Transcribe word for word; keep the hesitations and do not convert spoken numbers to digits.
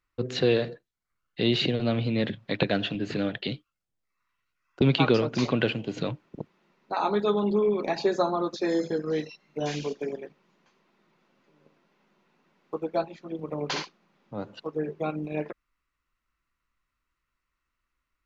হচ্ছে এই শিরোনামহীনের একটা গান শুনতেছিলাম আর কি। তুমি কি আচ্ছা করো? তুমি আচ্ছা। কোনটা শুনতেছো? না আমি তো বন্ধু অ্যাশেজ আমার হচ্ছে ফেভারিট ব্র্যান্ড বলতে গেলে। ওদের গানই শুনি মোটামুটি। ও আচ্ছা। ওদের গানের একটা